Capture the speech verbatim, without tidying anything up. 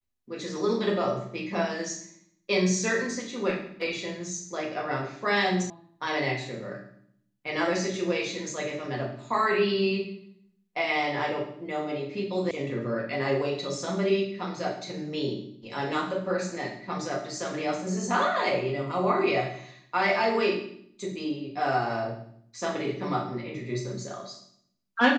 which is a little bit of both because in certain situations, like around friends, I'm an extrovert. In other situations, like if I'm at a party and I don't know many people, the introvert, and I wait till somebody comes up to me. I'm not the person that comes up to somebody else and says, "Hi, you know, how are you?" I, I wait to be uh, somebody to come up and introduce themselves. I'm